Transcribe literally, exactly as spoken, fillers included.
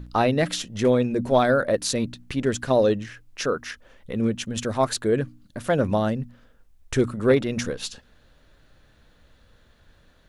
I next joined the choir at Saint Peter's College Church, in which Mister Hawksgood, a friend of mine, took great interest.